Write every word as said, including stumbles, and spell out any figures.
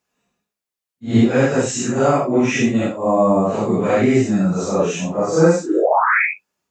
И это всегда очень э, такой болезненный достаточно процесс.